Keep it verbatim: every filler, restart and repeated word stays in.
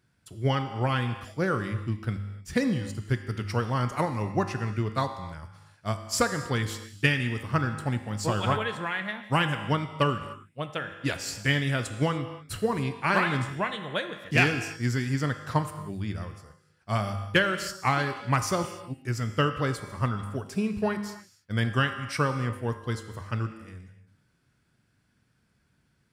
One, Ryan Clary, who continues to pick the Detroit Lions. I don't know what you're going to do without them now. Uh, second place, Danny with one hundred twenty points. Sorry, well, what, what does Ryan have? Ryan had one thirty. one thirty. Yes, Danny has one twenty. I Ryan's am in, running away with it. He yeah. is. He's, a, he's in a comfortable lead, I would say. Uh, Darius, I myself, is in third place with one hundred fourteen points. And then Grant, you trailed me in fourth place with one hundred